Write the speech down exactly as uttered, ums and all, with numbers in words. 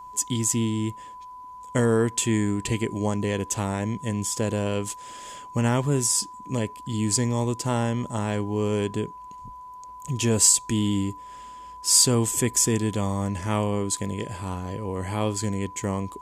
It's easier to take it one day at a time instead of when I was like using all the time, I would just be so fixated on how I was going to get high or how I was going to get drunk